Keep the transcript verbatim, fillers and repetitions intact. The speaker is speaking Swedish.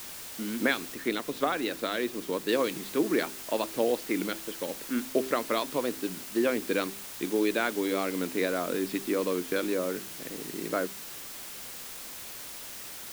Mm. Men till skillnad från Sverige så är det som så att vi har en historia av att ta oss till mästerskap. Mm. Och framförallt har vi inte, vi har inte den, det går ju där går ju att argumentera, det sitter jag och David Fjell gör i varje